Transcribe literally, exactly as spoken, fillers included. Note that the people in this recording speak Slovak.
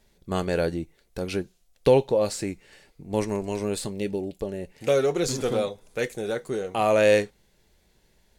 máme radi. Takže toľko asi, možno, možno že som nebol úplne... No, dobre si to dal, pekne, ďakujem. Ale